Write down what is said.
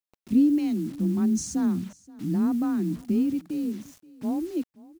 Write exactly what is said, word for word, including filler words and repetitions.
krimen, romansa, laban, fairy tales, comic,